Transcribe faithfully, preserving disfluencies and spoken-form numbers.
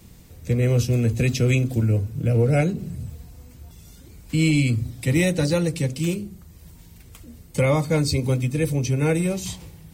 tenemos un estrecho vínculo laboral y quería detallarles que aquí trabajan cincuenta y tres funcionarios